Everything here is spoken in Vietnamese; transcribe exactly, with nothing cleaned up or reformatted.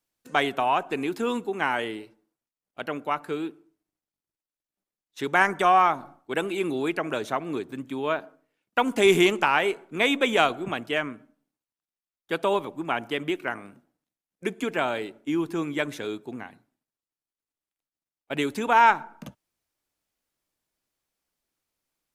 bày tỏ tình yêu thương của Ngài ở trong quá khứ. Sự ban cho của đấng yên ủi trong đời sống người tin Chúa trong thì hiện tại, ngay bây giờ quý bạn chị em. Cho tôi và quý bạn chị em biết rằng Đức Chúa Trời yêu thương dân sự của Ngài. Và điều thứ ba,